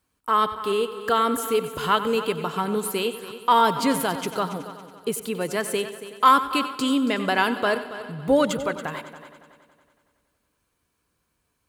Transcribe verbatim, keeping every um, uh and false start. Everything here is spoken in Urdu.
آپ کے کام سے بھاگنے کے بہانوں سے عاجز آ چکا ہوں۔ اس کی وجہ سے آپ کے ٹیم ممبران پر بوجھ پڑتا ہے۔